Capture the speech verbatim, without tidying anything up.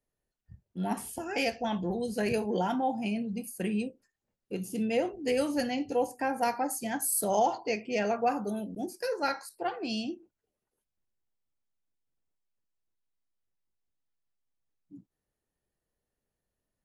Uma saia com a blusa e eu lá morrendo de frio. Eu disse, meu Deus, eu nem trouxe casaco assim. A sorte é que ela guardou alguns casacos para mim.